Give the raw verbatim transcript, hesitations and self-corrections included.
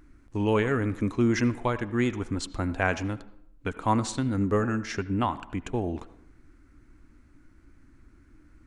The lawyer, in conclusion, quite agreed with Miss Plantagenet that Coniston and Bernard should not be told.